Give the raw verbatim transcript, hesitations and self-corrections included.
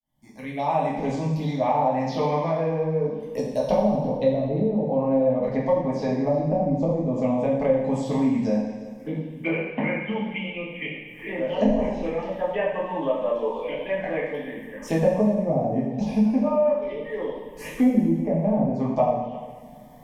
Rivali, presunti rivali, insomma, ma eh, e, tra l'altro era vero o non era vero? Perché poi queste rivalità di solito sono sempre costruite. Pre- presunti innocenti. Sì, eh, questo non è cambiato nulla da allora, è sempre così. Siete ancora rivali? No, io. Quindi vi scannate sul palco.